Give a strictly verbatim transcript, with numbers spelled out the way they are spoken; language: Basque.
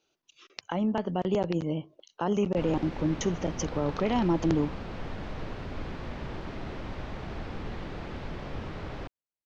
Hainbat baliabide aldi berean kontsultatzeko aukera ematen du.